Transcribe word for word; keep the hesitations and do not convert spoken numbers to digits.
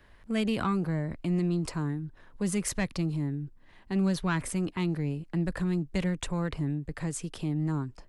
Lady Ongar, in the meantime, was expecting him, and was waxing angry and becoming bitter toward him because he came not.